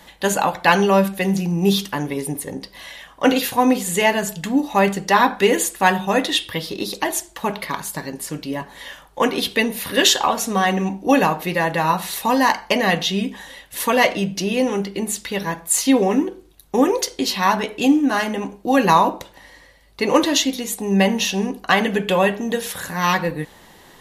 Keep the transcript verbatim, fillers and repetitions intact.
das auch dann läuft, wenn sie nicht anwesend sind. Und ich freue mich sehr, dass du heute da bist, weil heute spreche ich als Podcasterin zu dir. Und ich bin frisch aus meinem Urlaub wieder da, voller Energy, voller Ideen und Inspiration. Und ich habe in meinem Urlaub den unterschiedlichsten Menschen eine bedeutende Frage gestellt.